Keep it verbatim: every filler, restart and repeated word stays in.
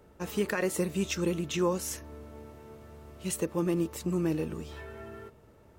La fiecare serviciu religios este pomenit numele Lui.